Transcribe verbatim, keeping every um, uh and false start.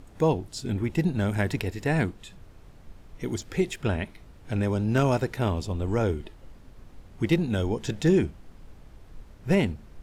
bolts and we didn't know how to get it out. It was pitch black and there were no other cars on the road. We didn't know what to do. Then